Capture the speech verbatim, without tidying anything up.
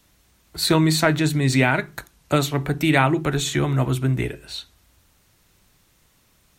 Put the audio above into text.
Si el missatge és més llarg, es repetirà l'operació amb noves banderes.